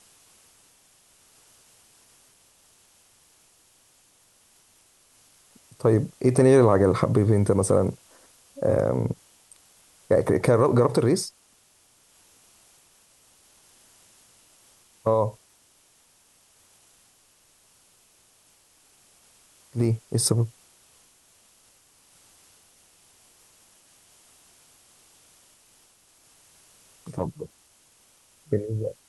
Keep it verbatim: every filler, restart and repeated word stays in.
طيب ايه تاني غير العجل حبيبي انت مثلا؟ آم، يعني ك- كر- جربت الريس؟ اه. ليه؟ ايه السبب؟ طب بالنسبة